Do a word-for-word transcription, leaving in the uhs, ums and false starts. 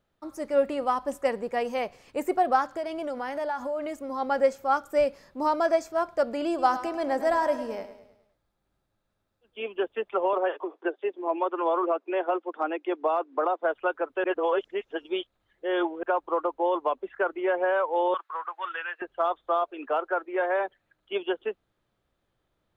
Security वापस कर दी गई है। इसी पर बात करेंगे नुमाइंदा लाहौर न्यूज़ मोहम्मद अशफाक से। मोहम्मद अशफाक, तब्दीली वाकई में नजर आ रही है? Chief justice Lahore high court justice Mohammad Anwarul हक ने हल्फ उठाने के बाद बड़ा फैसला करते हुए तजवीज का प्रोटोकॉल वापस कर दिया है और प्रोटोकॉल लेने से साफ साफ इनकार कर दिया है। Chief justice